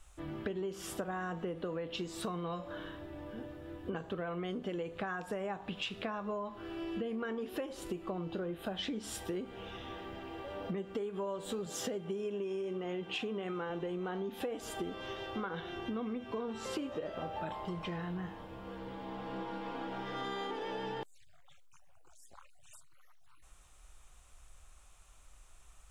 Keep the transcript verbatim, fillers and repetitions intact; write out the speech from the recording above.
Per le strade dove ci sono naturalmente le case appiccicavo dei manifesti contro i fascisti, mettevo sul sedili nel cinema dei manifesti, ma non mi considero partigiana.